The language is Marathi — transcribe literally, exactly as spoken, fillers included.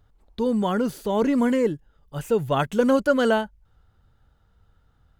तो माणूस सॉरी म्हणेल असं वाटलं नव्हतं मला.